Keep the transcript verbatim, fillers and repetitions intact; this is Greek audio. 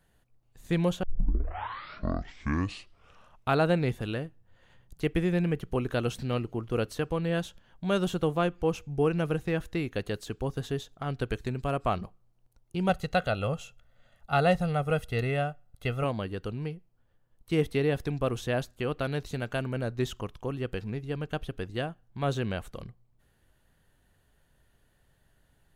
Θύμωσα αρχές, αλλά δεν ήθελε, και επειδή δεν είμαι και πολύ καλός στην όλη κουλτούρα της Ιαπωνίας, μου έδωσε το vibe πως μπορεί να βρεθεί αυτή η κακιά της υπόθεσης αν το επεκτείνει παραπάνω. Είμαι αρκετά καλός, αλλά ήθελα να βρω ευκαιρία και βρώμα για τον μη, και η ευκαιρία αυτή μου παρουσιάστηκε όταν έτυχε να κάνουμε ένα Discord call για παιχνίδια με κάποια παιδιά μαζί με αυτόν.